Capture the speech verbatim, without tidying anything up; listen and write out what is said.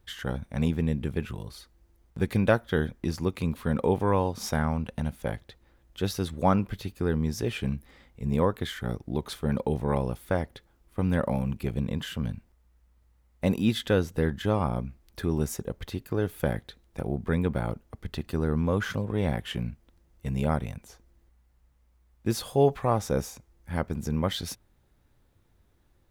and even individuals. The conductor is looking for an overall sound and effect, just as one particular musician in the orchestra looks for an overall effect from their own given instrument. And each does their job to elicit a particular effect that will bring about a particular emotional reaction in the audience. This whole process happens in much the same